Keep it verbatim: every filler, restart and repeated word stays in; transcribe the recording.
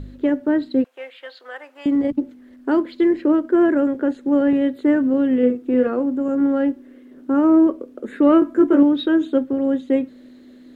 Pasiekia smargiai, aukštin šoka rankas loja, cebulėki raudonoj, šoka prūsas su prūsai.